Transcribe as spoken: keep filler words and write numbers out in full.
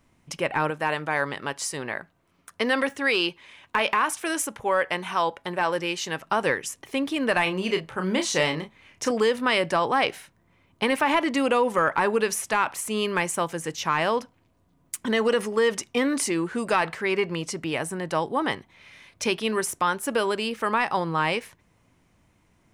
to get out of that environment much sooner. And number three, I asked for the support and help and validation of others, thinking that I needed permission to live my adult life. And if I had to do it over, I would have stopped seeing myself as a child, and I would have lived into who God created me to be as an adult woman, taking responsibility for my own life